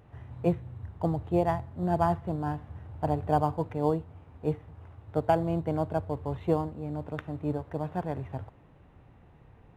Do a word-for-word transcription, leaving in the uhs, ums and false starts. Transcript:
es como quiera una base más para el trabajo que hoy es totalmente en otra proporción y en otro sentido que vas a realizar.